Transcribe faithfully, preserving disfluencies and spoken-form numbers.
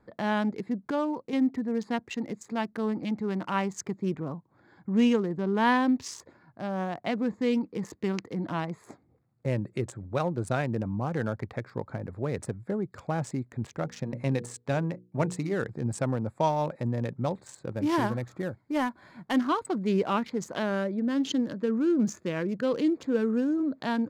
And if you go into the reception, it's like going into an ice cathedral. Really, the lamps, uh, everything is built in ice. And it's well designed in a modern architectural kind of way. It's a very classy construction, and it's done once a year, in the summer and the fall, and then it melts eventually yeah. the next year. Yeah, and half of the artists, uh, you mentioned the rooms there. You go into a room, and